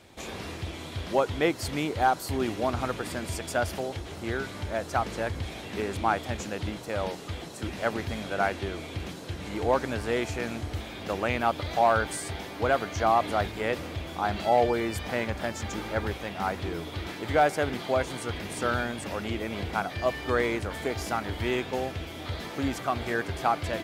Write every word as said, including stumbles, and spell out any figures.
What makes me absolutely one hundred percent successful here at Toptech is my attention to detail to everything that I do. The organization, the laying out the parts, whatever jobs I get, I'm always paying attention to everything I do. If you guys have any questions or concerns or need any kind of upgrades or fixes on your vehicle, please come here to Toptech